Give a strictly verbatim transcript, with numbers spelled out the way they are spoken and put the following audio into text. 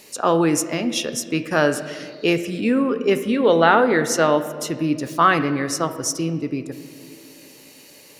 It's always anxious because if you if you allow yourself to be defined and your self-esteem to be defined